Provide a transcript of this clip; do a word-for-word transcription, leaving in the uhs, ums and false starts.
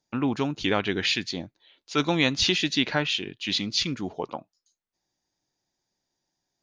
录中提到这个事件，自公元七世纪开始举行庆祝活动。